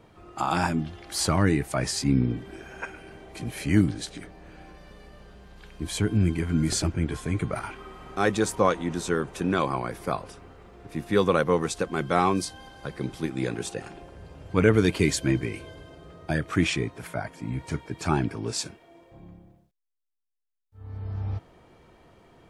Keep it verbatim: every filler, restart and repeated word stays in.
I'm sorry if I seem uh, confused. You, you've certainly given me something to think about. I just thought you deserved to know how I felt. If you feel that I've overstepped my bounds, I completely understand. Whatever the case may be, I appreciate the fact that you took the time to listen.